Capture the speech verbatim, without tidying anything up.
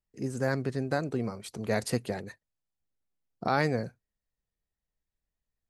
izleyen birinden duymamıştım. Gerçek yani. Aynen.